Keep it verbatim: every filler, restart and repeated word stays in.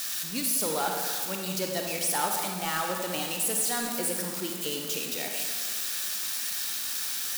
used to look when you did them yourself, and now with the Mani system is a complete game changer.